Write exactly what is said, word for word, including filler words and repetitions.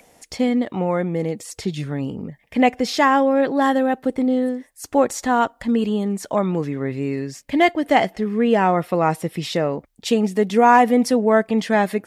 ten more minutes to dream. Connect the shower, lather up with the news, sports talk, comedians, or movie reviews. Connect with that three-hour philosophy show. Change the drive into work and traffic